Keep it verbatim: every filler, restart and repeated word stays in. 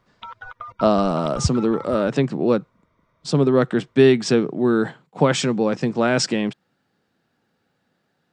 uh, some of the uh, I think what some of the Rutgers bigs that were questionable. I think last game.